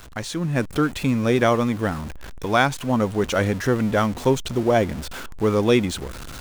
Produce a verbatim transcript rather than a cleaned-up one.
I soon had thirteen laid out on the ground, the last one of which I had driven down close to the wagons, where the ladies were.